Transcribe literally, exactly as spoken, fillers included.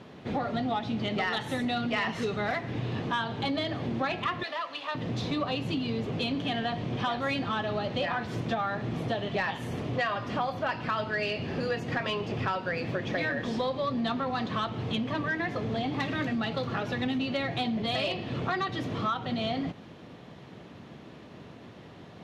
Portland, Washington, yes. the lesser known yes. Vancouver. Um, and then right after that, we have two I C Us in Canada, Calgary yes. and Ottawa. They yeah. are star-studded yes. events. Now, tell us about Calgary. Who is coming to Calgary for trainers? Your global number one top income earners, Lynn Hagedorn and Michael Kraus, are going to be there, and they are not just popping in.